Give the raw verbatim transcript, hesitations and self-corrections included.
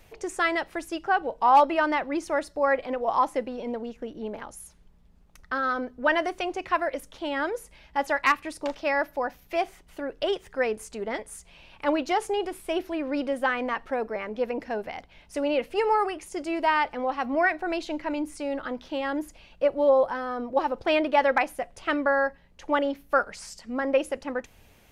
To sign up for C Club will all be on that resource board, and it will also be in the weekly emails. Um, one other thing to cover is CAMS. That's our after-school care for fifth through eighth grade students. And we just need to safely redesign that program given COVID. So we need a few more weeks to do that, and we'll have more information coming soon on CAMS. It will, um, we'll have a plan together by September twenty-first, Monday, September twenty-first.